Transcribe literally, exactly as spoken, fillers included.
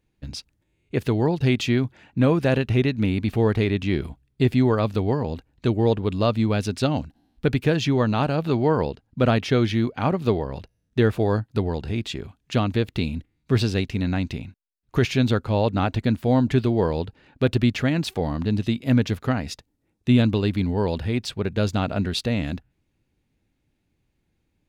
If the world hates you, know that it hated me before it hated you. If you were of the world, the world would love you as its own. But because you are not of the world, but I chose you out of the world, therefore the world hates you. John fifteen, verses eighteen and nineteen. Christians are called not to conform to the world, but to be transformed into the image of Christ. The unbelieving world hates what it does not understand,